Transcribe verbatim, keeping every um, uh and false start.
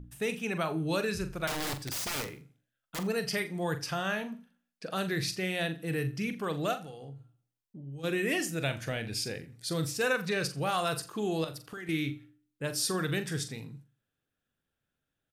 thinking about what is it that I want to say. I'm going to take more time to understand at a deeper level what it is that I'm trying to say. So instead of just, wow, that's cool, that's pretty, that's sort of interesting,